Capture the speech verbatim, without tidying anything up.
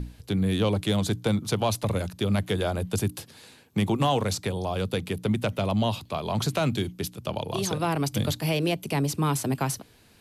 niin jollakin on sitten se vastareaktio näköjään, että sitten niin kuin naureskellaan jotenkin, että mitä täällä mahtaillaan. Onko se tämän tyyppistä tavallaan? Ihan se? varmasti, niin. Koska hei, miettikää missä maassa me kasvamme.